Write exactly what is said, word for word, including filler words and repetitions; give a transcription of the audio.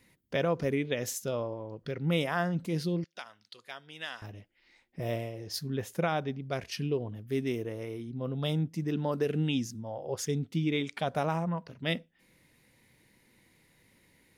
Però per il resto, per me anche soltanto camminare eh, sulle strade di Barcellona e vedere i monumenti del modernismo o sentire il catalano, per me